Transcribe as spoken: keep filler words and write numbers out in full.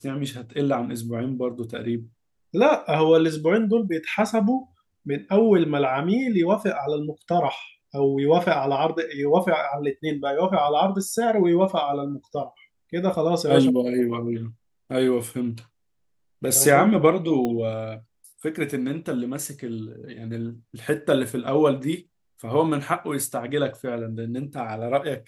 يعني مش هتقل عن اسبوعين برضو تقريبا؟ لا، هو الاسبوعين دول بيتحسبوا من اول ما العميل يوافق على المقترح، او يوافق على عرض، يوافق على الاثنين بقى، يوافق على عرض السعر ويوافق على المقترح. كده خلاص يا باشا. ايوه ايوه ايوه. ايوه فهمت. بس يا تمام. عم برضو آه، فكرة ان انت اللي ماسك ال... يعني ال- الحتة اللي في الاول دي، فهو من حقه يستعجلك فعلا، لان انت على رأيك